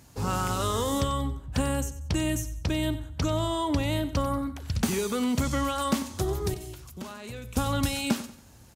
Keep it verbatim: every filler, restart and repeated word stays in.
How long has this been going on? You've been creeping around on me while you're calling me.